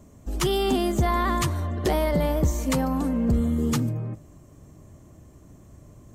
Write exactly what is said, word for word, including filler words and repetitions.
Giza mbele sioni.